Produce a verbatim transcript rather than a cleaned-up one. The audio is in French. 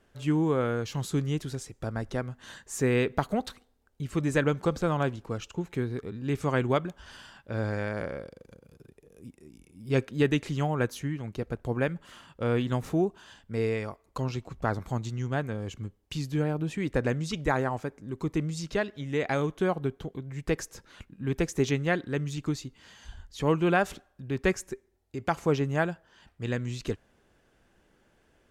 radio, euh, chansonnier, tout ça, c'est pas ma cam. C'est... Par contre, il faut des albums comme ça dans la vie, quoi. Je trouve que l'effort est louable. Euh... Il y a, il y a des clients là-dessus, donc il n'y a pas de problème. Euh, il en faut, mais quand j'écoute par exemple Randy Newman, euh, je me pisse de rire dessus. Et tu as de la musique derrière, en fait. Le côté musical, il est à hauteur de ton, du texte. Le texte est génial, la musique aussi. Sur Old Olaf, le texte est parfois génial, mais la musique, elle...